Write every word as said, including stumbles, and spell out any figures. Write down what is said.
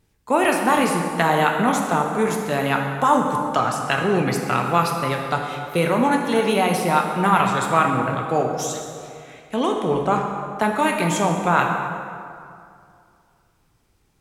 Koiras värisyttää ja nostaa pyrstöään ja paukuttaa sitä ruumistaan vasten, jotta feromonit leviäisi ja naaras olisi varmuudella koukussa. Ja lopulta tämän kaiken shown päät